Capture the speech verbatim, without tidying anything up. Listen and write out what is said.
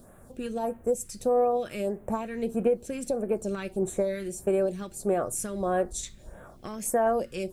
Hope you liked this tutorial and pattern. If you did, please don't forget to like and share this video. It helps me out so much. Also, if